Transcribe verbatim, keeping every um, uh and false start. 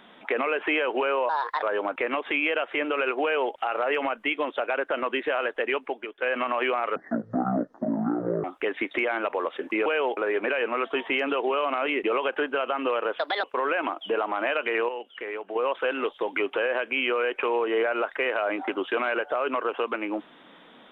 Que no le siga el juego a Radio Martí, que no siguiera haciéndole el juego a Radio Martí con sacar estas noticias al exterior porque ustedes no nos iban a resolver que existían en la población. Y el juego, le digo, mira, yo no le estoy siguiendo el juego a nadie, yo lo que estoy tratando de resolver los problemas de la manera que yo que yo puedo hacerlo, porque ustedes aquí, yo he hecho llegar las quejas a instituciones del Estado y no resuelven ningún